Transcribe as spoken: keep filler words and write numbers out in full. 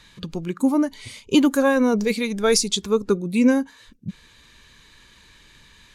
до публикуване и до края на две хиляди двадесет и четвърта година